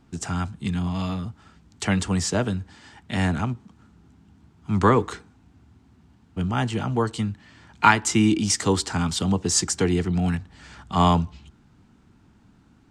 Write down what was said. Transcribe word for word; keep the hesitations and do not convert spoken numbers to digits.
the time, you know, uh, turned twenty-seven, and I'm I'm broke. But mind you, I'm working I T East Coast time, so I'm up at six thirty every morning. Um,